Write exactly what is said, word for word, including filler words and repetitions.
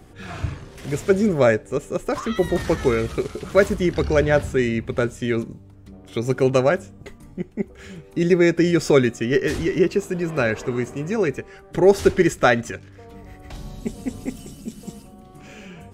Господин Вайт, оставьте Попу в покое. Хватит ей поклоняться и пытаться ее что, заколдовать? Или вы это ее солите? Я, я, я честно не знаю, что вы с ней делаете. Просто перестаньте.